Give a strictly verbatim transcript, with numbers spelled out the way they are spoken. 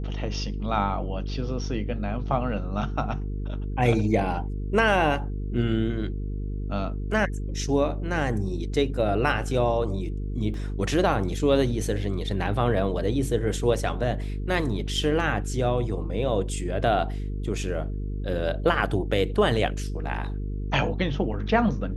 不太行啦，我其实是一个南方人啦。哎呀，那嗯嗯，那怎么说？那你这个辣椒，你你，我知道你说的意思是你是南方人，我的意思是说，想问，那你吃辣椒有没有觉得就是呃辣度被锻炼出来？哎，我跟你说，我是这样子的，